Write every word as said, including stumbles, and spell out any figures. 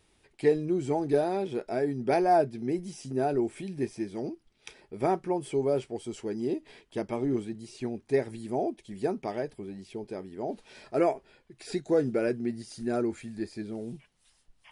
qu'elle nous engage à une balade médicinale au fil des saisons. vingt plantes sauvages pour se soigner, qui est apparu aux éditions Terre Vivante, qui vient de paraître aux éditions Terre Vivante. Alors, c'est quoi une balade médicinale au fil des saisons ?